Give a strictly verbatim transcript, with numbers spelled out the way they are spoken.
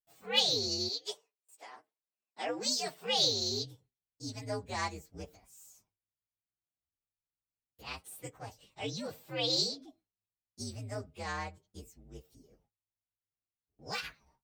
Afraid? Stop. Are we afraid even though God is with us? That's the question. Are you afraid even though God is with you? Wow.